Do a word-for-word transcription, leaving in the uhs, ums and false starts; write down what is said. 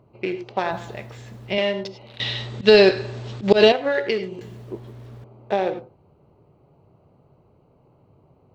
these plastics. And the whatever is uh,